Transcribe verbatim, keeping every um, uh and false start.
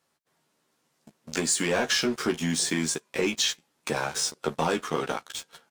This reaction produces H gas, a byproduct